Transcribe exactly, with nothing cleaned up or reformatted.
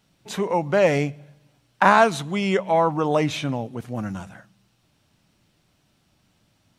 to obey as we are relational with one another.